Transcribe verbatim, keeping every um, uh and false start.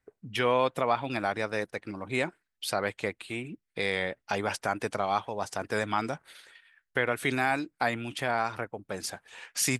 Yo trabajo en el área de tecnología. Sabes que aquí eh, hay bastante trabajo, bastante demanda, pero al final hay mucha recompensa. Si